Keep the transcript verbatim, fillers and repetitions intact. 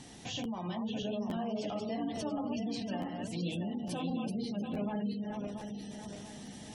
moment, żeby rozmawiać o tym, co moglibyśmy zmienić, co moglibyśmy wprowadzić